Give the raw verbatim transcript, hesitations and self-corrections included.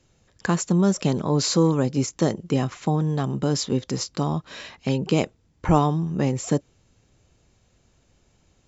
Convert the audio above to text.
customers can also register their phone numbers with the store and get prompted when